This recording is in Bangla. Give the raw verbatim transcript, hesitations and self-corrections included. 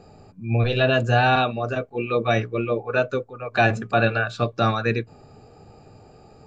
মহিলারা যা মজা করলো ভাই, বললো ওরা তো কোনো কাজে পারে না, সব তো আমাদেরই